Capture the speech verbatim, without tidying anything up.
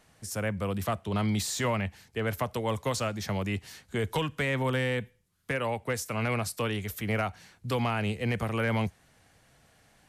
sarebbero di fatto un'ammissione di aver fatto qualcosa, diciamo, di eh, colpevole, però questa non è una storia che finirà domani e ne parleremo ancora.